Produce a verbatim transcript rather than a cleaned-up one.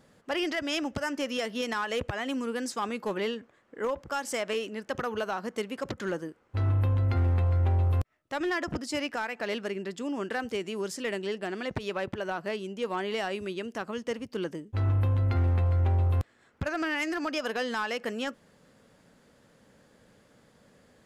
வருகின்ற மே முப்பதாம் தேதியாகிய நாளை பழனி முருகன் சுவாமி கோவிலில் ரோப்கார் சேவை நிறுத்தப்பட உள்ளதாக தெரிவிக்கப்பட்டுள்ளது. தமிழ்நாடு, புதுச்சேரி, காரைக்காலில் வருகின்ற ஜூன் ஒன்றாம் தேதி ஒரு சில இடங்களில் கனமழை பெய்ய வாய்ப்புள்ளதாக இந்திய வானிலை ஆய்வு மையம் தகவல் தெரிவித்துள்ளது. பிரதமர் நரேந்திர மோடி அவர்கள் நாளை கன்னியா